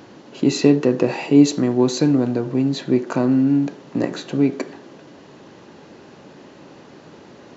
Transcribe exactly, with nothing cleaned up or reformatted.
He said that the haze may worsen when the winds weaken next week.